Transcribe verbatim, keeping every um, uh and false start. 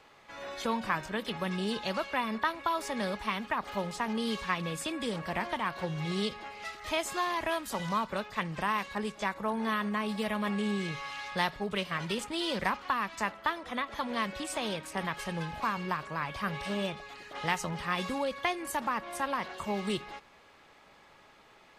ช่วงข่าวธุรกิจวันนี้ Evergrande ตั้งเป้าเสนอแผนปรับโครงสร้างหนี้ภายในสิ้นเดือนกรกฎาคมนี้ Tesla เริ่มส่งมอบรถคันแรกผลิตจากโรงงานในเยอรมนีและผู้บริหารดิสนีย์รับปากจัดตั้งคณะทำงานพิเศษสนับสนุนความหลากหลายทางเพศและส่งท้ายด้วยเต้นสะบัดสลัดโควิด